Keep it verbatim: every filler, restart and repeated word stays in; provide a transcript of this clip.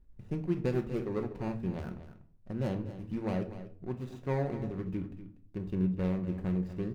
I think we'd better take a little coffee now, and then, if you like, we'll just stroll into the redoute," continued Baron de Koenigsteen.